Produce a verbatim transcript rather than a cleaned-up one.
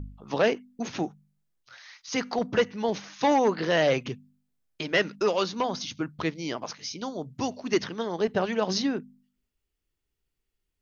Vrai ou faux? C'est complètement faux, Greg. Et même heureusement, si je peux le prévenir, parce que sinon, beaucoup d'êtres humains auraient perdu leurs yeux.